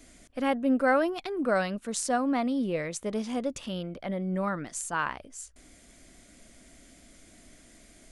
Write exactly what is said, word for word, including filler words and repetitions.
It had been growing and growing for so many years that it had attained an enormous size.